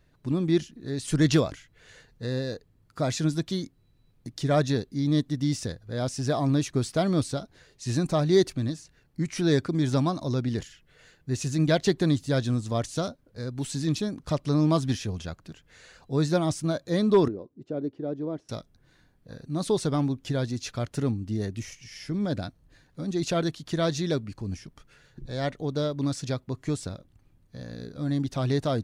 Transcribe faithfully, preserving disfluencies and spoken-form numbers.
Bunun bir e, süreci var. E, karşınızdaki kiracı iyi niyetli değilse veya size anlayış göstermiyorsa sizin tahliye etmeniz üç yıla yakın bir zaman alabilir. Ve sizin gerçekten ihtiyacınız varsa e, bu sizin için katlanılmaz bir şey olacaktır. O yüzden aslında en doğru yol, içeride kiracı varsa e, nasıl olsa ben bu kiracıyı çıkartırım diye düşünmeden önce içerideki kiracıyla bir konuşup, eğer o da buna sıcak bakıyorsa, e, örneğin bir tahliye taahhütü